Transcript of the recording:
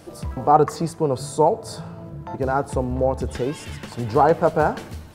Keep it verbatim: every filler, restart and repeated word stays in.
About a teaspoon of salt. You can add some more to taste. Some dry pepper.